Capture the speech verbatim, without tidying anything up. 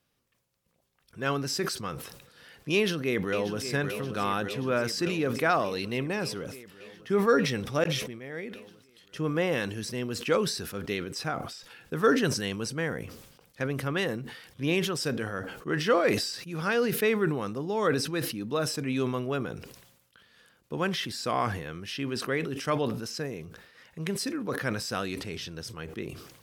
Now in the sixth month, the angel Gabriel was sent from God to a city of Galilee named Nazareth, to a virgin pledged to be married to a man whose name was Joseph of David's house. The virgin's name was Mary. Having come in, the angel said to her, "Rejoice, you highly favored one, the Lord is with you. Blessed are you among women." But when she saw him, she was greatly troubled at the saying, and considered what kind of salutation this might be.